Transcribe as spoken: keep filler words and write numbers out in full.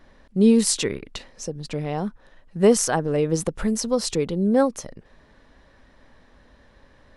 "New Street," said Mister Hale. "This, I believe, is the principal street in Milton."